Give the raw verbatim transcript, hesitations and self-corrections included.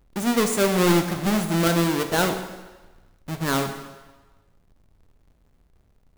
Isn't there somewhere you could use the money without, without